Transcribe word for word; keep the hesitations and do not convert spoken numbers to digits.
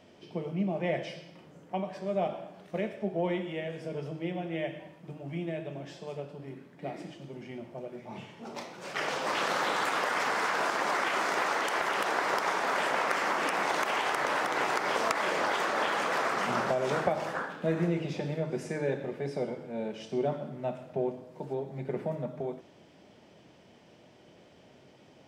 ko jo nima več. Ampak seveda predpogoj je za razumevanje domovine, da imaš seveda tudi klasično družino. Hvala lepa. Hvala lepa. Edini, ki še nima besede, je profesor Šturam. Na pot, ko bo mikrofon na pot.